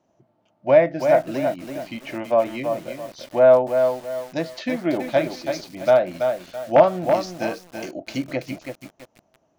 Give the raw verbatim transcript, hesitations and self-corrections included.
Where does that leave the future of our universe? Well, well, there's two real cases to be made. One is that it will keep getting